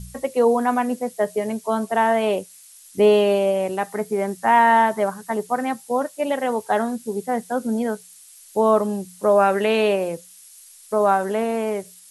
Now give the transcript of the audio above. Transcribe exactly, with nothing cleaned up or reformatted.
Fíjate que hubo una manifestación en contra de, de la presidenta de Baja California porque le revocaron su visa de Estados Unidos por probable, probable